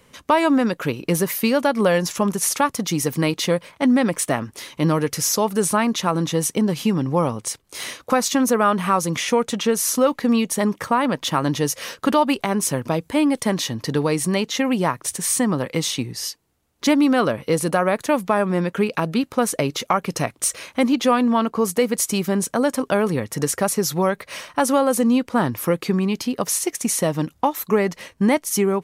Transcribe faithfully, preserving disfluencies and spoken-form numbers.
Biomimicry is a field that learns from the strategies of nature and mimics them in order to solve design challenges in the human world. Questions around housing shortages, slow commutes and climate challenges could all be answered by paying attention to the ways nature reacts to similar issues. Jamie Miller is the Director of Biomimicry at B plus H Architects, and he joined Monocle's David Stevens a little earlier to discuss his work, as well as a new plan for a community of sixty-seven off-grid, net-zero